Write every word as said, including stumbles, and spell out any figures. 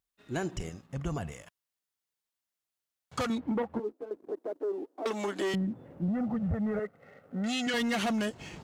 L'antenne hebdomadaire. kon mbokk téléspectateur Al Mouridiyyah yi ngeen ko gisee nii rek ñii ñooy nga xam ne